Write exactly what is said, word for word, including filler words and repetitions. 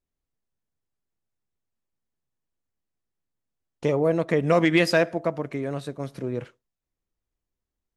Qué bueno que no viví esa época porque yo no sé construir.